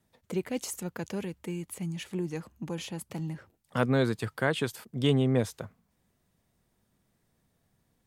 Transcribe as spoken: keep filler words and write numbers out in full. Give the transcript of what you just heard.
Три качества, которые ты ценишь в людях больше остальных. Одно из этих качеств — гений места.